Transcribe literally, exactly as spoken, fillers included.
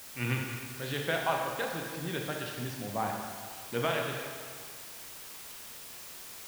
Mm-hmm. Ben, j'ai fait, ah, le podcast va être fini le temps que je finisse mon verre. Le verre est fait.